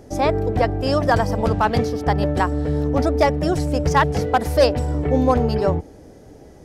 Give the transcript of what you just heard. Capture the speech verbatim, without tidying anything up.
set objectius de desenvolupament sostenible, uns objectius fixats per fer un món millor.